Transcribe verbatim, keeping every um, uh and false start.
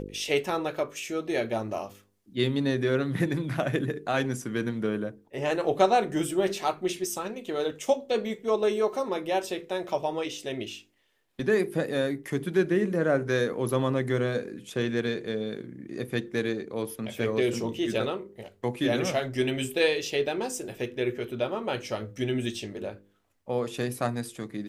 şeytanla kapışıyordu ya Gandalf. Yemin ediyorum benim de öyle. Aynısı benim de öyle. Yani o kadar gözüme çarpmış bir sahne ki böyle çok da büyük bir olayı yok ama gerçekten kafama işlemiş. Bir de fe- kötü de değil herhalde o zamana göre şeyleri, e, efektleri olsun, şey Efektleri olsun çok iyi güzel. canım. Çok iyi değil Yani şu mi? an günümüzde şey demezsin, efektleri kötü demem ben şu an günümüz için bile. O şey sahnesi çok iyiydi.